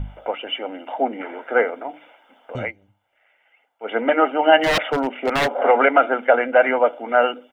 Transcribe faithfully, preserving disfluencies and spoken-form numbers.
posesión en junio, yo creo, ¿no? Por ahí. Pues en menos de un año ha solucionado problemas del calendario vacunal